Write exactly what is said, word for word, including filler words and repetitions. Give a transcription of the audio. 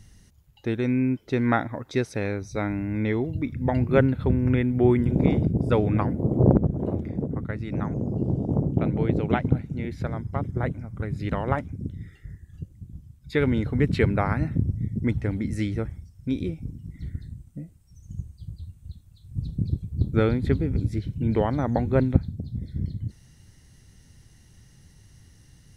Thế nên trên mạng họ chia sẻ rằng nếu bị bong gân không nên bôi những cái dầu nóng hoặc cái gì nóng, toàn bôi dầu lạnh thôi, như Salonpas lạnh hoặc là gì đó lạnh. Trước là mình không biết chườm đá nhé, mình tưởng bị gì thôi, nghĩ giờ chưa biết bệnh gì, mình đoán là bong gân thôi.